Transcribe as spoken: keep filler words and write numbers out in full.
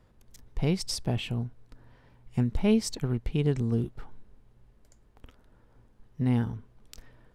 paste special, and paste a repeated loop. Now,